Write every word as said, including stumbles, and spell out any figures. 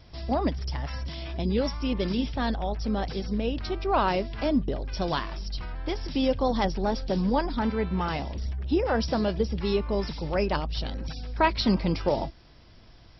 performance tests, and you'll see the Nissan Altima is made to drive and built to last. This vehicle has less than one hundred miles. Here are some of this vehicle's great options: traction control,